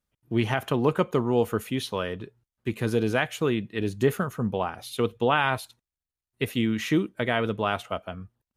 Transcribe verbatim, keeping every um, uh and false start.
we have to look up the rule for Fusillade because it is actually, it is different from Blast. So with Blast, if you shoot a guy with a blast weapon,